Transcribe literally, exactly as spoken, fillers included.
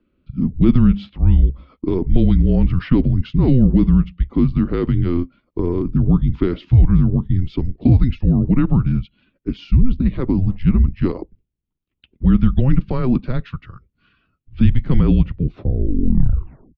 whether it's through uh, mowing lawns or shoveling snow, or whether it's because they're having a uh, they're working fast food, or they're working in some clothing store, or whatever it is. As soon as they have a legitimate job where they're going to file a tax return, they become eligible for